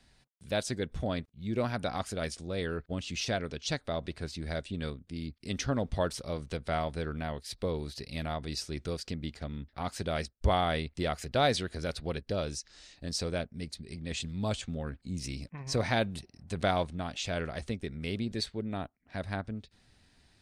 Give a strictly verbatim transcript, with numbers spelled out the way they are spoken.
That's a good point. You don't have the oxidized layer once you shatter the check valve because you have, you know, the internal parts of the valve that are now exposed. And obviously those can become oxidized by the oxidizer because that's what it does. And so that makes ignition much more easy. Mm-hmm. So had the valve not shattered, I think that maybe this would not have happened.